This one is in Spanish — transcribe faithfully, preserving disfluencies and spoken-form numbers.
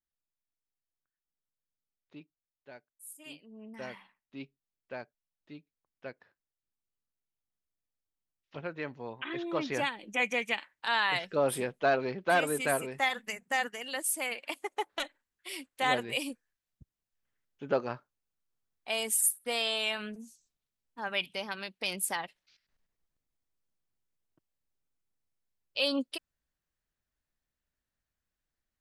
Tic, tac, Sí, tic, tac, nah. tic, tac, tic, tac. Pasa el tiempo. Ah, Escocia. ya, ya, ya, ya. Ay, Escocia. sí. Tarde, Sí, tarde, sí, sí, tarde. tarde, tarde, lo sé. Dale, Tarde. te toca. Este, a ver, déjame pensar. ¿En qué